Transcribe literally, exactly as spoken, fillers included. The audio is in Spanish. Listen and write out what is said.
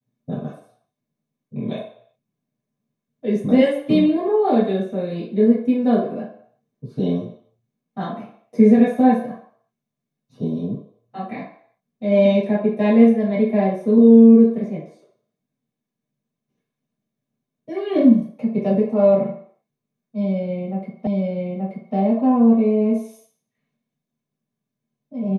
nada más. Bueno, ¿Usted vas es tú. Team uno o yo soy? Yo soy Team dos, ¿verdad? Sí, Ah, ok. Sí se restó esta. sí. Ok. Eh, capitales de América del Sur, trescientos. Mm, capital de Ecuador. Eh, la capital, eh, la capital de Ecuador es